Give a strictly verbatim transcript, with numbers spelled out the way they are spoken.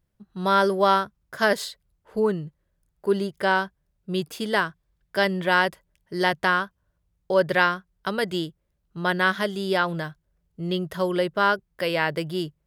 ꯃꯥꯜꯋꯥ, ꯈꯁ, ꯍꯨꯟ, ꯀꯨꯂꯤꯀꯥ, ꯃꯤꯊꯤꯂꯥ, ꯀꯟꯔꯥꯠ, ꯂꯇꯥ, ꯑꯣꯗ꯭ꯔꯥ ꯑꯃꯗꯤ ꯃꯅꯥꯍꯂꯤ ꯌꯥꯎꯅ ꯅꯤꯡꯊꯧ ꯂꯩꯕꯥꯛ ꯀꯌꯥꯗꯒꯤ